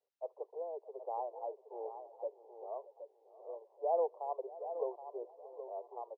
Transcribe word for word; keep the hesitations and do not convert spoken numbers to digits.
Let's compare it to the guy in high school that you know. And Seattle comedy roasted uh, Thomas